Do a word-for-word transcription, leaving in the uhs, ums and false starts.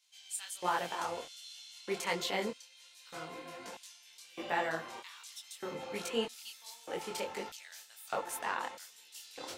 says a lot about retention. Um, you're better to retain people if you take good care of the folks that